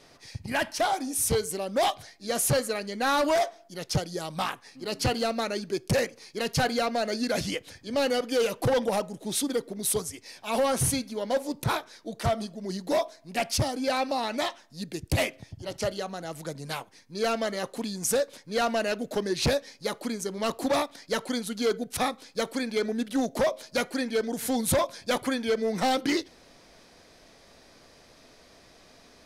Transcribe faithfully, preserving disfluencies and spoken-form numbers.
iracyari isezerano yasezeranye nawe, iracyari yamana, iracyari yamana y'Ibeteli, iracyari yamana yirahiye. Imana yabwiye Yakobo ngo haguruka usubire ku musozi aho wasigiwe amavuta ukamiga umuhigo, ndacyari yamana y'Ibeteli, iracyari yamana yavuganye nawe. Ni yamana yakurinze, ni yamana yagukomeje, yakurinze mu makuba, yakurinze ugiye gupfa, yakurindiye mu mibyuko, yakurindiye mu rufunzo, yakurindiye mu nkambi.